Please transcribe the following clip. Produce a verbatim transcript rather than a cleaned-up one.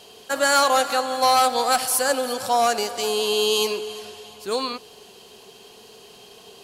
تبارك الله أحسن الخالقين. ثم